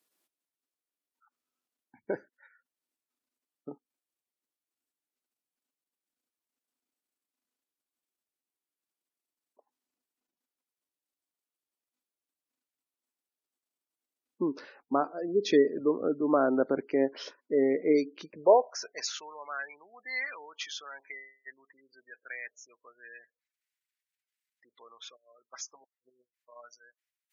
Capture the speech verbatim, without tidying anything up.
Mm. Ma invece do- domanda perché eh, e kickbox è solo a mani nude o ci sono anche l'utilizzo di attrezzi o cose tipo, non so, il bastone, cose?